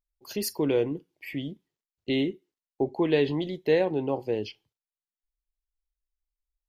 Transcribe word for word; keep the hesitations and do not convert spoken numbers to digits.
Krigsskolen puis et au Collège militaire de Norvège.